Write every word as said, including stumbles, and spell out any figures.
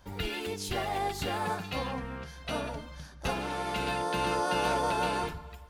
一切着。